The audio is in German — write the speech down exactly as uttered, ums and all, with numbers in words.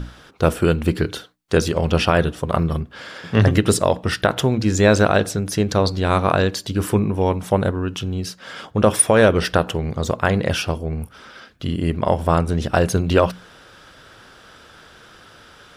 dafür entwickelt, der sich auch unterscheidet von anderen. Mhm. Dann gibt es auch Bestattungen, die sehr, sehr alt sind, zehntausend Jahre alt, die gefunden wurden von Aborigines. Und auch Feuerbestattungen, also Einäscherungen, die eben auch wahnsinnig alt sind, die auch